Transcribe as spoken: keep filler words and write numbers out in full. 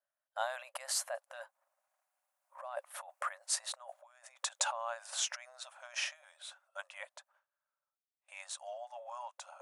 I only guess that the rightful prince is not worthy to tie the strings of her shoes, and yet he is all the world to her.